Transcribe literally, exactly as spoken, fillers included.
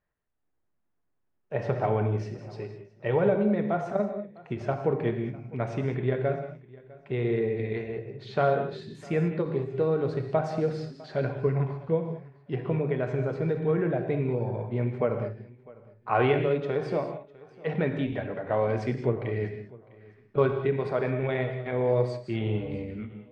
Eso está buenísimo, sí. E igual a mí me pasa, quizás porque nací y me crié acá, que ya siento que todos los espacios ya los conozco y es como que la sensación de pueblo la tengo bien fuerte. Habiendo dicho eso, es mentira lo que acabo de decir porque todo el tiempo se abren nuevos y